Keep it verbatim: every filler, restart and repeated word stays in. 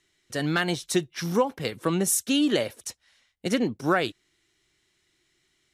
and managed to drop it from the ski lift. It didn't break.